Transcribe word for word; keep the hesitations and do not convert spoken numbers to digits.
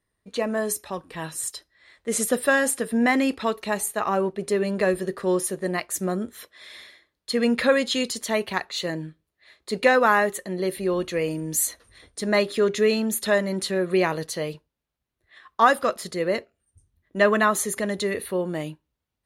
Gemma's podcast. This is the first of many podcasts that I will be doing over the course of the next month to encourage you to take action, to go out and live your dreams, to make your dreams turn into a reality. I've got to do it. No one else is going to do it for me.